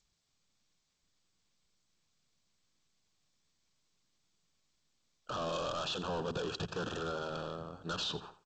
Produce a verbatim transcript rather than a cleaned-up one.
آه عشان هو بدأ يفتكر آه نفسه.